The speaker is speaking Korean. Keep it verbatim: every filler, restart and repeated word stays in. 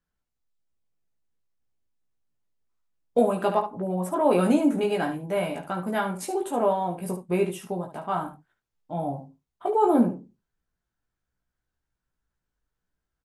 어, 그러니까 막 뭐 서로 연인 분위기는 아닌데 약간 그냥 친구처럼 계속 메일을 주고받다가 어, 한 번은